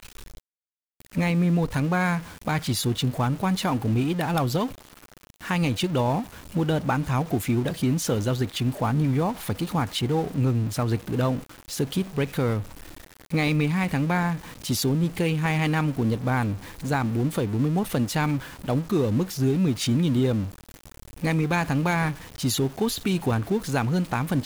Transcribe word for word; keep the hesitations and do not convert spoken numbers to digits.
Ngày mười một tháng ba, ba chỉ số chứng khoán quan trọng của Mỹ đã lao dốc. Hai ngày trước đó, một đợt bán tháo cổ phiếu đã khiến Sở Giao dịch Chứng khoán New York phải kích hoạt chế độ ngừng giao dịch tự động Circuit Breaker. Ngày mười hai tháng ba, chỉ số Nikkei hai hai năm của Nhật Bản giảm bốn phẩy bốn mươi mốt phần trăm, đóng cửa mức dưới mười chín nghìn điểm. Ngày mười ba tháng ba, chỉ số Kospi của Hàn Quốc giảm hơn tám phần